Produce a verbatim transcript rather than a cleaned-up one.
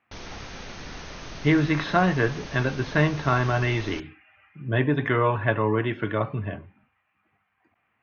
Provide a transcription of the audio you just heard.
He was excited and at the same time uneasy. Maybe the girl had already forgotten him.